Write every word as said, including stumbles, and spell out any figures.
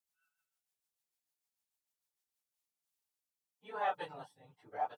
You have been listening to Rabbit